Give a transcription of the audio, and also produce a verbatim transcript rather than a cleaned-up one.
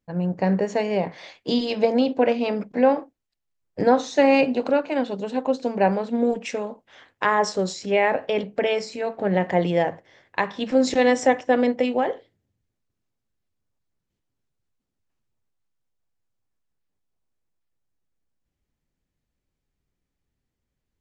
Me encanta esa idea. Y Vení, por ejemplo, no sé, yo creo que nosotros acostumbramos mucho a asociar el precio con la calidad. ¿Aquí funciona exactamente igual?